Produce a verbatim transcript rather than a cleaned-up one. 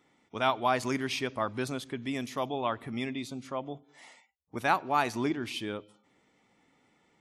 Without wise leadership, our business could be in trouble, our community's in trouble. Without wise leadership,